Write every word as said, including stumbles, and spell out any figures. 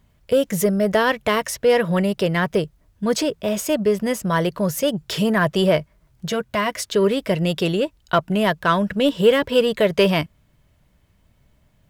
एक ज़िम्मेदार टैक्सपेयर होने के नाते, मुझे ऐसे बिज़नेस मालिकों से घिन आती है जो टैक्स चोरी करने के लिए अपने अकाउंट में हेरा फेरी करते हैं।